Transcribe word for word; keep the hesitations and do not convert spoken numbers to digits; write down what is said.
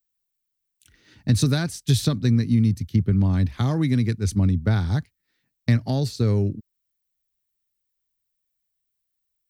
And so that's just something that you need to keep in mind. How are we going to get this money back? And also,